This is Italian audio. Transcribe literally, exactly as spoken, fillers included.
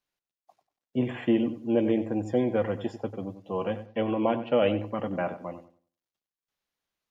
Il film, nelle intenzioni del regista e produttore, è un omaggio a Ingmar Bergman.